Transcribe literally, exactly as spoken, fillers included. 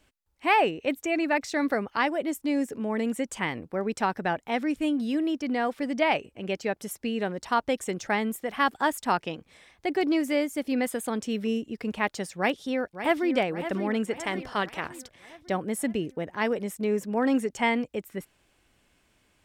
Hey, it's Danny Beckstrom from Eyewitness News Mornings at ten, where we talk about everything you need to know for the day and get you up to speed on the topics and trends that have us talking. The good news is, if you miss us on T V, you can catch us right here right every here, day with every, the Mornings at ten every, podcast. Every, every, Don't miss a beat with Eyewitness News Mornings at ten. It's the